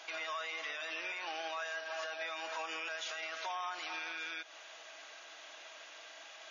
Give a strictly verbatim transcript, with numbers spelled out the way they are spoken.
بغير علم ويتبع كل شيطان